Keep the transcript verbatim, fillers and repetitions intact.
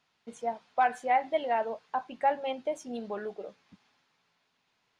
Parcial delgado apicalmente sin involucro.